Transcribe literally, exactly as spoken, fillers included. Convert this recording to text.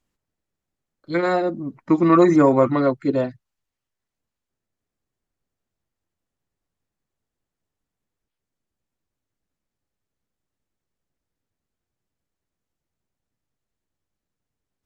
آه، تكنولوجيا وبرمجة وكده يعني.